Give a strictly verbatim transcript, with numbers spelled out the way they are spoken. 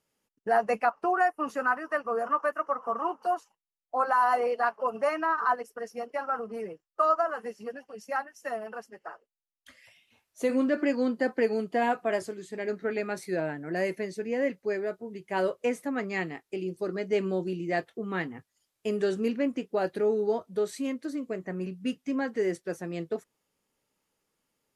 las de captura de funcionarios del gobierno Petro por corruptos o la de la condena al expresidente Álvaro Uribe. Todas las decisiones judiciales se deben respetar. Segunda pregunta, pregunta para solucionar un problema ciudadano. La Defensoría del Pueblo ha publicado esta mañana el informe de movilidad humana. En dos mil veinticuatro hubo doscientas cincuenta mil víctimas de desplazamiento